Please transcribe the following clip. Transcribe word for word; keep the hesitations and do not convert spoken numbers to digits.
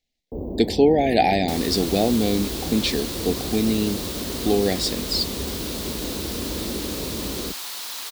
The chloride ion is a well-known quencher for quinine fluorescence.